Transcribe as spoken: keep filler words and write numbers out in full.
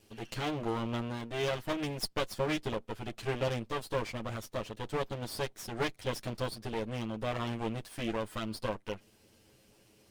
Och det kan gå, men det är i alla fall min spetsfavorit i loppet, för det kryllar inte av startsnabba hästar. Så att jag tror att nummer sex Reckless kan ta sig till ledningen, och där har han vunnit fyra av fem starter.